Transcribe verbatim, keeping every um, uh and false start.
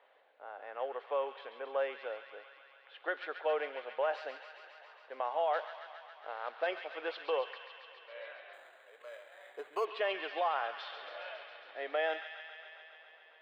uh, and older folks and middle age. Uh, the scripture quoting was a blessing to my heart. Uh, I'm thankful for this book. Amen. This book changes lives. Amen.